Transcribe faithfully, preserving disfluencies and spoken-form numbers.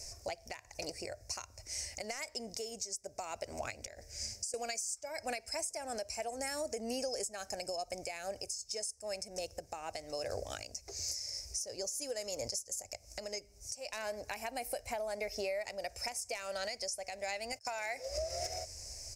like that, and you hear it pop. And that engages the bobbin winder. So when I start, when I press down on the pedal now, the needle is not going to go up and down. It's just going to make the bobbin motor wind. So you'll see what I mean in just a second. I'm going to take on, I have my foot pedal under here. I'm going to press down on it just like I'm driving a car.